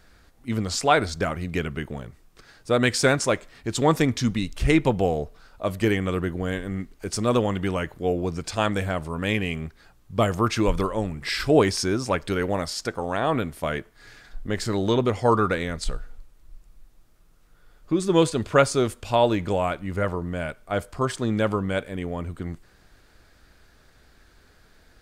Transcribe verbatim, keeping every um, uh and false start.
even the slightest doubt he'd get a big win. Does that make sense? Like, it's one thing to be capable of getting another big win, and it's another one to be like, well, with the time they have remaining, by virtue of their own choices, like, do they want to stick around and fight? Makes it a little bit harder to answer. Who's the most impressive polyglot you've ever met? I've personally never met anyone who can